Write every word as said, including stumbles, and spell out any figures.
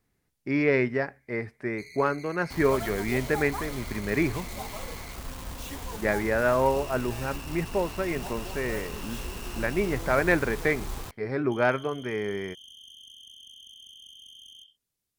Y ella, este, cuando nació, yo evidentemente, mi primer hijo, ya había dado a luz a mi esposa y entonces la niña estaba en el retén, que es el lugar donde